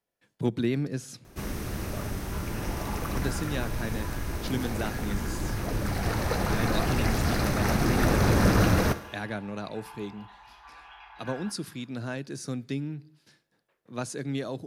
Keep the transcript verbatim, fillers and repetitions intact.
Problem ist, und das sind ja keine schlimmen Sachen, es ist ein angenehmes Ding, ärgern oder aufregen. Aber Unzufriedenheit ist so ein Ding, was irgendwie auch